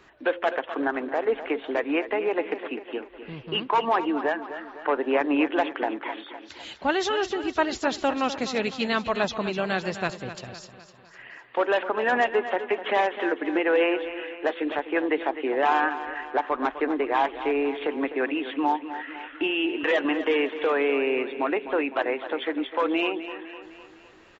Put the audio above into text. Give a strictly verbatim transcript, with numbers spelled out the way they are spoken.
Dos patas fundamentales, que es la dieta y el ejercicio. Uh-huh. Y como ayuda podrían ir las plantas. ¿Cuáles son los principales trastornos que se originan por las comilonas de estas fechas? Por las comilonas de estas fechas, lo primero es la sensación de saciedad, la formación de gases, el meteorismo, y realmente esto es molesto, y para esto se dispone